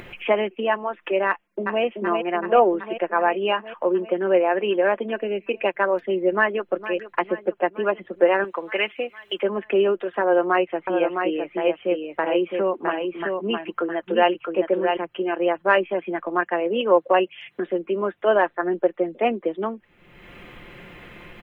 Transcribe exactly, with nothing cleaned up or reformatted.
xa decíamos que era un mes, non eran dous, e que acabaría o vinte e nove de abril. Ahora teño que decir que acaba o seis de maio porque as expectativas se superaron con creces e temos que ir outro sábado máis así, así, a ese paraíso magnífico e natural que temos aquí nas Rías Baixas e na comarca de Vigo, o cual nos sentimos todas tamén pertencentes, non?